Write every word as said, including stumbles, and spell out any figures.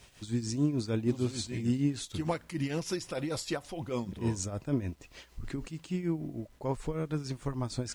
Os vizinhos ali do vizinhos, que uma criança estaria se afogando. Exatamente. Porque o que que o qual foram as informações